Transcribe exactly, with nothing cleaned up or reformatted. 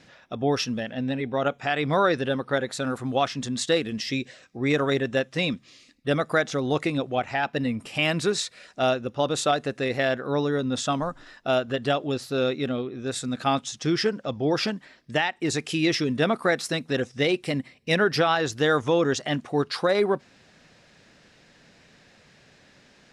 abortion ban. And then he brought up Patty Murray, the Democratic senator from Washington State, and she reiterated that theme. Democrats are looking at what happened in Kansas, uh, the plebiscite that they had earlier in the summer uh, that dealt with, uh, you know, this in the Constitution, abortion. That is a key issue. And Democrats think that if they can energize their voters and portray